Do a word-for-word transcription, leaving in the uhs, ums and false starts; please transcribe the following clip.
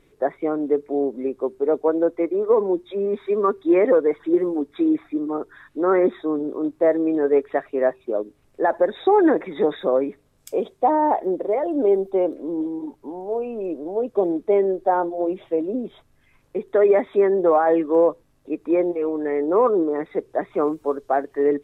estación de público, pero cuando te digo muchísimo, quiero decir muchísimo, no es un, un término de exageración. La persona que yo soy está realmente muy, muy contenta, muy feliz. Estoy haciendo algo que tiene una enorme aceptación por parte del